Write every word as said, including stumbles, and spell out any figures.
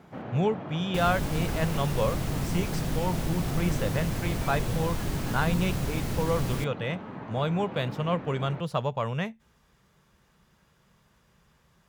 মোৰ PRAN number six four two three seven three five four nine eight eight four ৰ জৰিয়তে মই মোৰ পেঞ্চনৰ পৰিমাণটো চাব পাৰোঁনে?